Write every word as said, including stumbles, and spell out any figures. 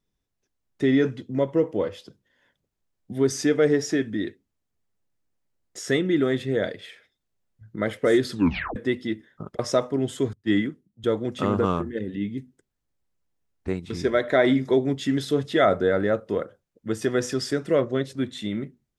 teria uma proposta. Você vai receber cem milhões de reais, mas para isso você vai ter que passar por um sorteio de algum time da Aham, Premier League. Você entendi. vai cair com algum time sorteado, é aleatório. Você vai ser o centroavante do time.